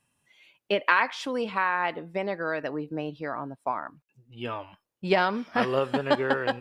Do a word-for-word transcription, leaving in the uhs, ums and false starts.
It actually had vinegar that we've made here on the farm. Yum. Yum. I love vinegar, and